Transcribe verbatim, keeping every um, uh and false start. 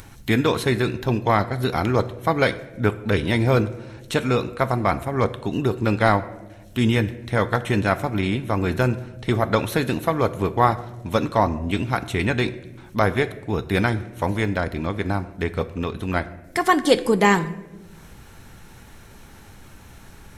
Tiến độ xây dựng thông qua các dự án luật, pháp lệnh được đẩy nhanh hơn, chất lượng các văn bản pháp luật cũng được nâng cao. Tuy nhiên, theo các chuyên gia pháp lý và người dân thì hoạt động xây dựng pháp luật vừa qua vẫn còn những hạn chế nhất định. Bài viết của Tiến Anh, phóng viên Đài Tiếng nói Việt Nam đề cập nội dung này. Các văn kiện của Đảng